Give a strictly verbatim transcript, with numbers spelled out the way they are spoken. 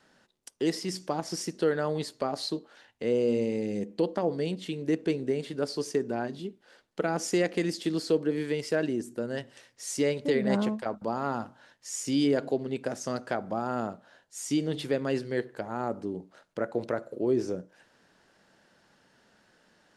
esse espaço se tornar um espaço é, totalmente independente da sociedade para ser aquele estilo sobrevivencialista, né? Se a internet Legal. acabar, se a comunicação acabar, se não tiver mais mercado para comprar coisa,